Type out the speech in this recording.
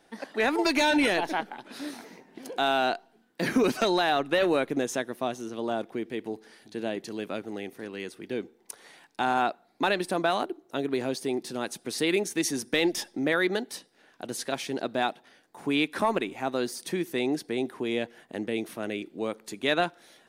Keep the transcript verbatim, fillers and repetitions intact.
We haven't begun yet. Uh, who have allowed, their work and their sacrifices have allowed queer people today to live openly and freely as we do. Uh, my name is Tom Ballard. I'm going to be hosting tonight's proceedings. This is Bent Merriment, a discussion about queer comedy, how those two things, being queer and being funny, work together.